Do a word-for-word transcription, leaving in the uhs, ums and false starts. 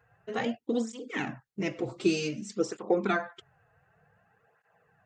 vai cozinhar, né? Porque se você for comprar